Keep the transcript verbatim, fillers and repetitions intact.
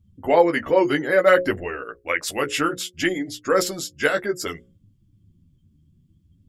quality clothing and activewear like sweatshirts, jeans, dresses, jackets, and